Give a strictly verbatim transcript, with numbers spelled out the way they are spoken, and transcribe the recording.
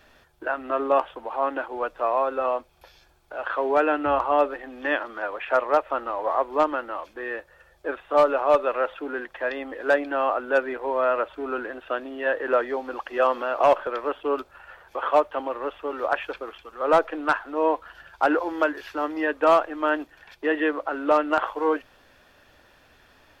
لأن الله سبحانه وتعالى خولنا هذه النعمة وشرفنا وعظمنا بإرسال هذا الرسول الكريم إلينا الذي هو رسول الإنسانية إلى يوم القيامة، آخر الرسل وخاتم الرسل وأشرف الرسل. ولكن نحن الأمة الإسلامية دائما يجب أن لا نخرج